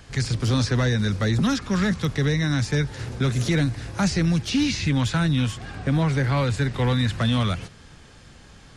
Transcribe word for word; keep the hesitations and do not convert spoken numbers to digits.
Que estas personas se vayan del país. No es correcto que vengan a hacer lo que quieran. Hace muchísimos años hemos dejado de ser colonia española.